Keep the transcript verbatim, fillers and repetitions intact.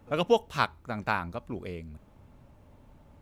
แล้วก็พวกผักต่างๆก็ปลูกเอง